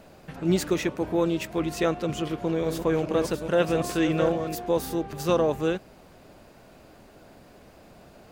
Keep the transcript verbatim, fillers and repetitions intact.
Nisko się pokłonić policjantom, że wykonują swoją pracę prewencyjną w sposób wzorowy.